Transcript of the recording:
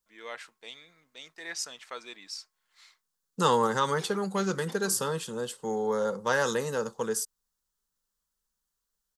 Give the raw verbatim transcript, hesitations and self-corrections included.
E eu acho bem, bem interessante fazer isso. Não, é, realmente é uma coisa bem interessante, né? Tipo, é, vai além da da coleção.